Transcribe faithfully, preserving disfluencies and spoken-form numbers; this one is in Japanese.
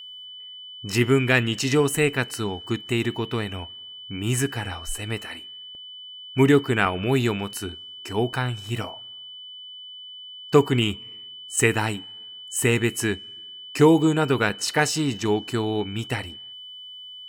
自分が日常生活を送っていることへの自らを責めたり、無力な思いを持つ共感疲労。特に世代、性別、境遇などが近しい状況を見たり、